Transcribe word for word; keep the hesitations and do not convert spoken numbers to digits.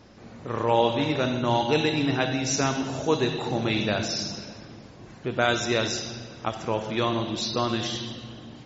راوی و ناقل این حدیثم خود کمیل است. به بعضی از اطرافیان و دوستانش